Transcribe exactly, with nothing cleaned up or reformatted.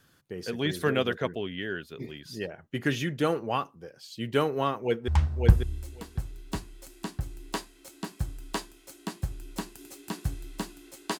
Basically, at least for another couple of years, at least. Yeah, because you don't want this. You don't want what the, what the, what the...